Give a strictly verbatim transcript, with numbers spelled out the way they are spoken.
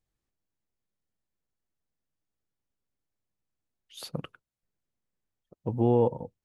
sir वो